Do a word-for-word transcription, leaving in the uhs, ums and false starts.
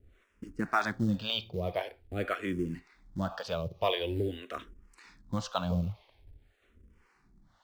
Ja pääsee kuitenkin liikkua aika, aika hyvin, vaikka siellä on paljon lunta, koska ne on